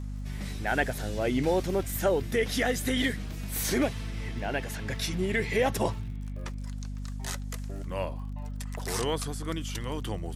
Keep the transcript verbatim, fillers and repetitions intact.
ナナカさんは妹の千紗を溺愛している。つまりナナカさんが気に入る部屋とは。なあ、これはさすがに違うと思う。